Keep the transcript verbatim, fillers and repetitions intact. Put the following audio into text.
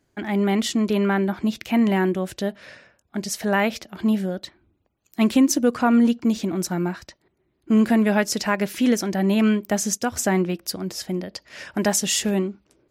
an einen Menschen, den man noch nicht kennenlernen durfte und es vielleicht auch nie wird. Ein Kind zu bekommen liegt nicht in unserer Macht. Nun können wir heutzutage vieles unternehmen, dass es doch seinen Weg zu uns findet. Und das ist schön.